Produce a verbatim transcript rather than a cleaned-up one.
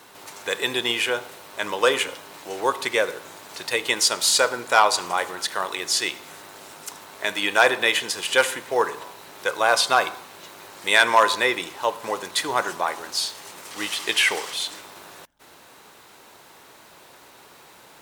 that Indonesia and Malaysia will work together to take in some seven thousand migrants currently at sea. And the United Nations has just reported that last night, Myanmar's Navy helped more than two hundred migrants reach its shores.